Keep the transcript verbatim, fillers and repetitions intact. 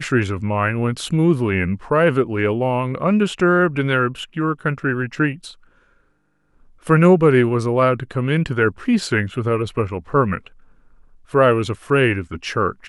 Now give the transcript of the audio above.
Luxuries of mine went smoothly and privately along, undisturbed in their obscure country retreats, for nobody was allowed to come into their precincts without a special permit, for I was afraid of the church.